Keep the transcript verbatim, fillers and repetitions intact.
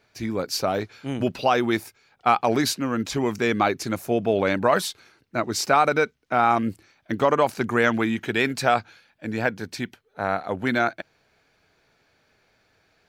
let's say, mm. will play with uh, a listener and two of their mates in a four-ball Ambrose. Now, we started it um, and got it off the ground where you could enter and you had to tip uh, a winner.